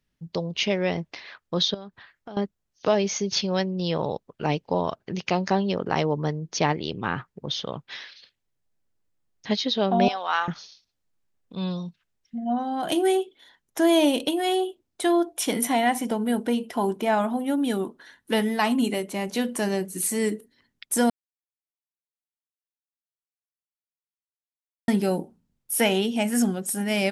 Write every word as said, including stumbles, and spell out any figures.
东确认，我说，呃，不好意思，请问你有来过？你刚刚有来我们家里吗？我说，他就说没哦有啊，嗯，哦，因为对，因为就钱财那些都没有被偷掉，然后又没有人来你的家，就真的只是有贼还是什么之类的